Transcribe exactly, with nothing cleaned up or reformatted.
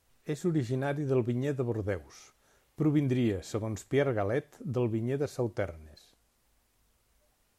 És originari del vinyer de Bordeus; provindria, segons Pierre Galet, del vinyer de Sauternes.